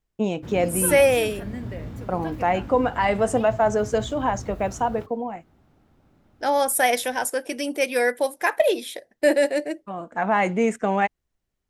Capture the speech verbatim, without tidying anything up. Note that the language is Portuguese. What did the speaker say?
que é de. Sei. Pronto, aí, como... aí você vai fazer o seu churrasco, que eu quero saber como é. Nossa, é churrasco aqui do interior, o povo capricha. Pronto, tá, vai, diz como é.